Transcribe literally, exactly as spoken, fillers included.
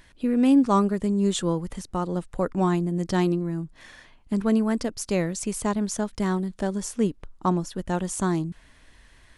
He remained longer than usual with his bottle of port wine in the dining room, and when he went upstairs he sat himself down and fell asleep, almost without a sign.